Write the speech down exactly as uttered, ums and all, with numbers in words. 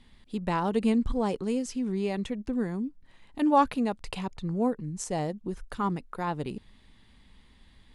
He bowed again politely as he re-entered the room, and walking up to Captain Wharton, said with comic gravity,